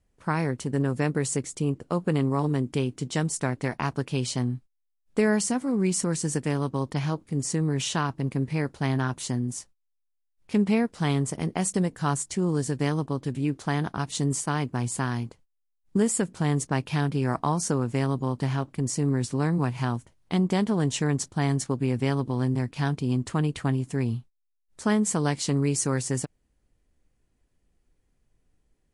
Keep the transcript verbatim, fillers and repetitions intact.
prior to the November sixteenth open enrollment date to jumpstart their application. There are several resources available to help consumers shop and compare plan options. Compare Plans and Estimate Cost tool is available to view plan options side by side. Lists of plans by county are also available to help consumers learn what health and dental insurance plans will be available in their county in twenty twenty-three. Plan selection resources